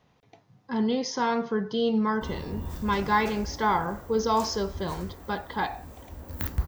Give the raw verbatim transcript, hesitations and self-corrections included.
A new song for Dean Martin, "My Guiding Star", was also filmed, but cut.